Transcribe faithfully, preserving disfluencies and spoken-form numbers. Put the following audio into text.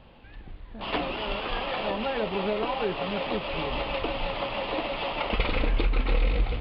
Ormai la preservavo e sono tutti.